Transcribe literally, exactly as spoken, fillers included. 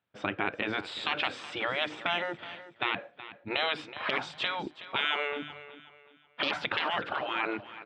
like that is it's such a serious thing that news needs to um has to cover it for one.